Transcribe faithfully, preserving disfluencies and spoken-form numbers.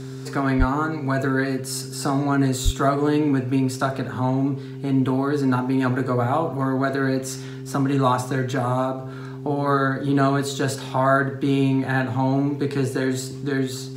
going on, whether it's someone is struggling with being stuck at home indoors and not being able to go out, or whether it's somebody lost their job, or you know it's just hard being at home because there's there's